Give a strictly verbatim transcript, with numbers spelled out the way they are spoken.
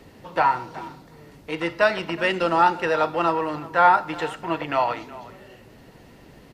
importanti e i dettagli dipendono anche dalla buona volontà di ciascuno di noi.